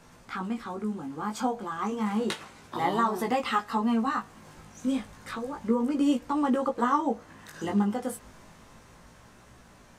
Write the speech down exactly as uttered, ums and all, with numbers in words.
ทำให้เขาดูเหมือนว่าโชคร้ายไงและเราจะได้ทักเขาไงว่าเนี่ยเขาอะดวงไม่ดีต้องมาดูกับเราแล้วมันก็จะ